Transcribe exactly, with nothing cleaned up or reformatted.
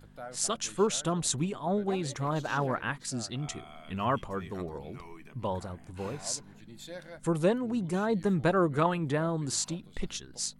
Such first stumps we always drive our axes into, in our part of the world, bawled out the voice. For then we guide them better going down the steep pitches,